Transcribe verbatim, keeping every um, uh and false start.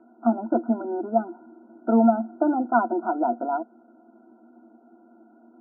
อ่านหนังสือพิมพ์วันนี้หรือยังรู้ไหมต้นนั้นกลายเป็นข่าวใหญ่ไปแล้ว